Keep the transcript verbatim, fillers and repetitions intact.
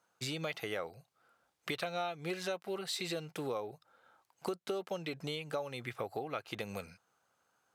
जि मायथाइयाव बिथाङा मिर्जापुर सिजन टुआव गुड्डु पन्डितनि गावनि बिफावखौ लाखिदोंमोन।